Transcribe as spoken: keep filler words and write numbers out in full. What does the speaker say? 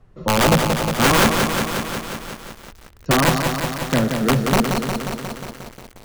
on, out, task characteristics,